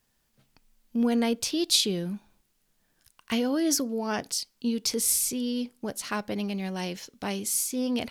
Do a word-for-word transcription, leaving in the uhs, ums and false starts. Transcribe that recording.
When I teach you, I always want you to see what's happening in your life by seeing it